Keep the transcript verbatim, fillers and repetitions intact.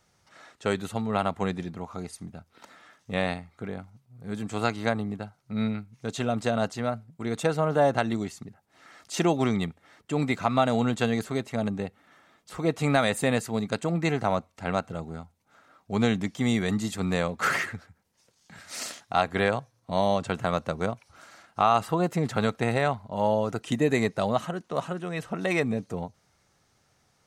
저희도 선물 하나 보내드리도록 하겠습니다. 예, 그래요. 요즘 조사 기간입니다. 음, 며칠 남지 않았지만 우리가 최선을 다해 달리고 있습니다. 칠오구육 님, 쫑디 간만에 오늘 저녁에 소개팅 하는데 소개팅남 에스엔에스 보니까 쫑디를 닮았더라고요. 오늘 느낌이 왠지 좋네요. 아, 그래요? 어, 절 닮았다고요? 아, 소개팅을 저녁 때 해요? 어, 더 기대되겠다. 오늘 하루 또 하루 종일 설레겠네, 또.